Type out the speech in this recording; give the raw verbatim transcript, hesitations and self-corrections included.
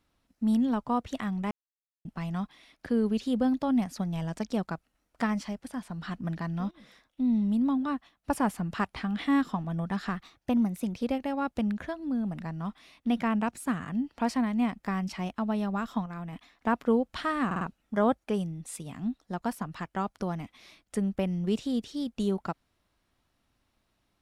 มิ้นท์แล้วก็พี่อังได้ไปเนาะคือวิธีเบื้องต้นเนี่ยส่วนใหญ่เราจะเกี่ยวกับการใช้ประสาทสัมผัสเหมือนกันเนาะอืมมิ้นมองว่าประสาทสัมผัสทั้งห้าของมนุษย์อะค่ะเป็นเหมือนสิ่งที่เรียกได้ว่าเป็นเครื่องมือเหมือนกันเนาะในการรับสารเพราะฉะนั้นเนี่ยการใช้อวัยวะของเราเนี่ยรับรู้ภาพรสกลิ่นเสียงแล้วก็สัมผัสรอบตัวเนี่ยจึงเป็นวิธีที่ดีลกับ